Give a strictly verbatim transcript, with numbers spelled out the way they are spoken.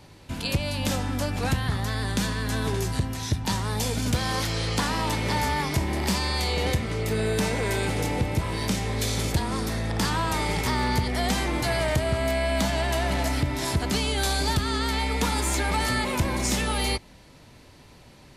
Get on the ground. I am I, I, I am girl. I, I, I am girl. I'll be alive, we'll survive through it.